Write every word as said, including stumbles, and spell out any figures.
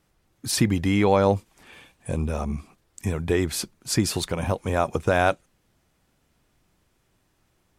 C B D oil. And, um, you know, Dave Cecil's going to help me out with that.